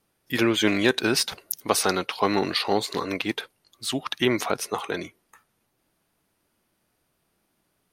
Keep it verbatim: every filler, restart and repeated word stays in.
Illusioniert ist, was seine Träume und Chancen angeht, sucht ebenfalls nach Lenny.